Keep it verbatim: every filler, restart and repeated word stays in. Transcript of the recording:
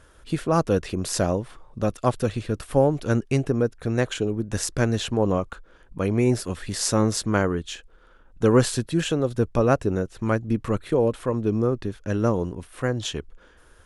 He flattered himself that after he had formed an intimate connection with the Spanish monarch by means of his son's marriage, the restitution of the Palatinate might be procured from the motive alone of friendship.